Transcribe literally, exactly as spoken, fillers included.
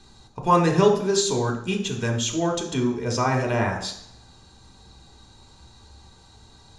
Upon the hilt of his sword, each of them swore to do as I had asked.